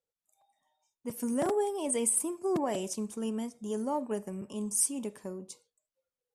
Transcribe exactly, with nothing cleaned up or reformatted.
The following is a simple way to implement the algorithm in pseudocode.